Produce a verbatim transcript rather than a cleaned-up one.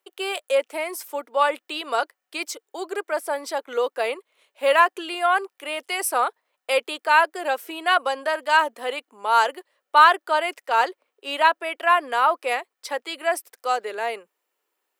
के Athens football टीमक किछु उग्र प्रशंसकलोकनि हेराक्लिओन, क्रेतेसँ एटिकाक रफीना बन्दरगाह धरिक मार्ग पार करैत काल इरापेट्रा नावकेँ क्षतिग्रस्त कऽ देलनि।